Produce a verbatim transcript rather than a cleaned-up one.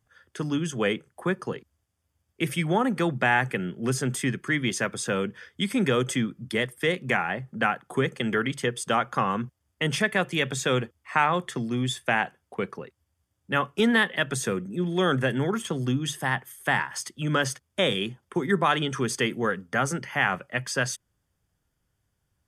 to lose weight quickly. If you want to go back and listen to the previous episode, you can go to get fit guy dot quick and dirty tips dot com and check out the episode How to Lose Fat Quickly. Now, in that episode, you learned that in order to lose fat fast, you must A, put your body into a state where it doesn't have excess